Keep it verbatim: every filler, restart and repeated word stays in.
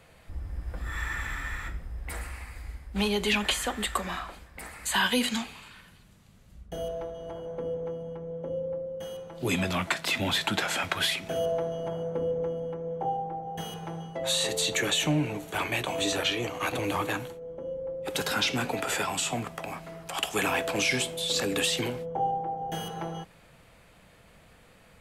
Mais il y a des gens qui sortent du coma. Ça arrive, non? Oui, mais dans le cas de Simon, c'est tout à fait impossible. Cette situation nous permet d'envisager un don d'organes. Il y a peut-être un chemin qu'on peut faire ensemble pour, pour trouver la réponse juste, celle de Simon.